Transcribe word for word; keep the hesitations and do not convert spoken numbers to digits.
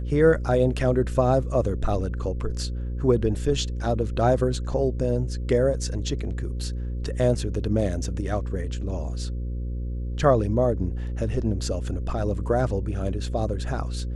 Here I encountered five other pallid culprits who had been fished out of divers' coal bins, garrets, and chicken coops to answer the demands of the outraged laws. Charlie Marden had hidden himself in a pile of gravel behind his father's house